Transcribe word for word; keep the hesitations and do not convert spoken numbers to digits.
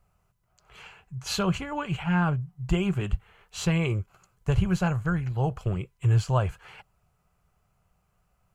So here we have David saying that he was at a very low point in his life.